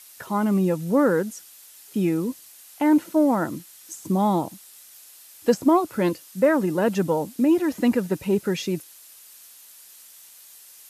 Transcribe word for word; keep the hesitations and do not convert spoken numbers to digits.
Economy of words, few, and form, small. The small print, barely legible, made her think of the paper she'd